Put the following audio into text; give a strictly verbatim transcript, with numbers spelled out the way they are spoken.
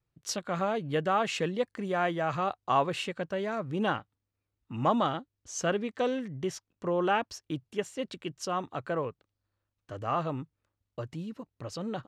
चिकित्सकः यदा शल्यक्रियायाः आवश्यकतया विना मम सर्विकल् डिस्क् प्रोलाप्स् इत्यस्य चिकित्साम् अकरोत् तदाहम् अतीव प्रसन्नः।